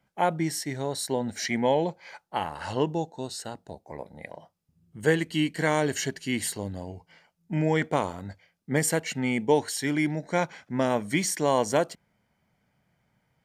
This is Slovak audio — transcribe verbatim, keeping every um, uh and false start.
aby si ho slon všimol a hlboko sa poklonil. Veľký kráľ všetkých slonov, môj pán, mesačný boh Silimuka ma vyslal zať